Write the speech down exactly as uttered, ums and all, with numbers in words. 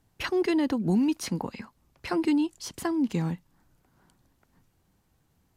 평균에도 못 미친 거예요. 평균이 십삼 개월.